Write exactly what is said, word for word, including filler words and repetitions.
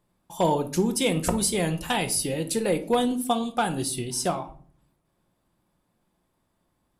后逐渐出现太学之类官方办的学校。